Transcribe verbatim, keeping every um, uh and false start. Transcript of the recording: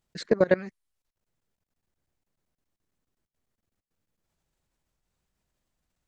इसके बारे में।